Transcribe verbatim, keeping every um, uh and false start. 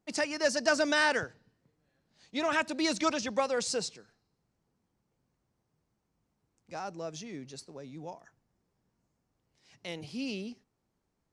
Let me tell you this, it doesn't matter. You don't have to be as good as your brother or sister. God loves you just the way you are. And He